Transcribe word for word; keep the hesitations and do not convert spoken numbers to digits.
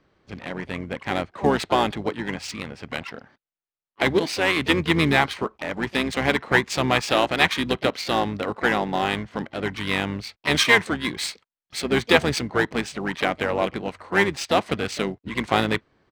and everything that kind of correspond to what you're going to see in this adventure. I will say it didn't give me maps for everything, so I had to create some myself, and actually looked up some that were created online from other G Ms and shared for use. So there's definitely some great places to reach out there. A lot of people have created stuff for this, so you can find that they